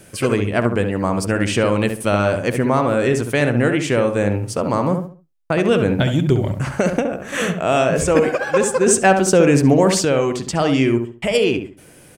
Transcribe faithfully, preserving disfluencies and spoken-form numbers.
it's really ever been your mama's Nerdy Show. And if uh, if your mama is a fan of Nerdy Show, then what's up, mama? How you living? How you doing? uh, so this this episode is more so to tell you, hey,